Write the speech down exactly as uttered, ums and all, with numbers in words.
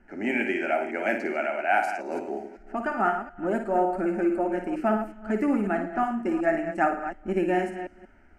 community that I would go into, and I would ask the local. 霍金話：每一個佢去過嘅地方，佢都會問當地嘅領袖：你哋嘅